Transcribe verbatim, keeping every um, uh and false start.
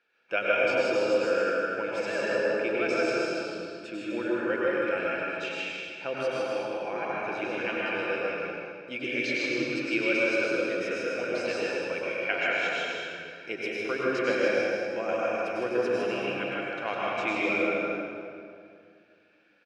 Dialysis are point seven P O S to order regular diet, which helps a lot because you don't have to, you can exclude P O S it's a point of sale, like a cash register. It's pretty expensive, but it's worth its money. I'm talking to uh,